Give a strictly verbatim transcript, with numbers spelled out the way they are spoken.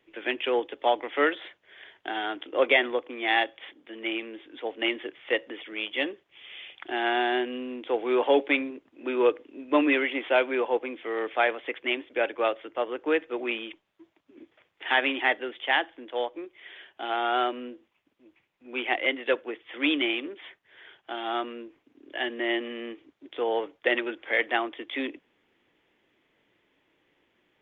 provincial topographers, and again looking at the names, sort of names that fit this region. And so we were hoping, we were when we originally started, we were hoping for five or six names to be able to go out to the public with, but we, having had those chats and talking, um, we ha- ended up with three names, um, and then so then it was pared down to two.